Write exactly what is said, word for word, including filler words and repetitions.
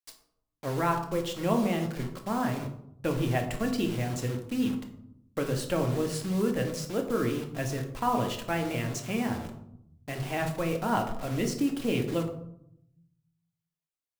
a rock which no man could climb, though he had twenty hands and feet, for the stone was smooth and slippery as if polished by man's hand, and halfway up a misty cave looked